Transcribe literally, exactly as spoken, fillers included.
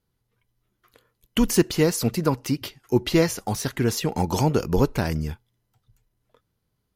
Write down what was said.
Toutes ces pièces sont identiques aux pièces en circulation en Grande-Bretagne.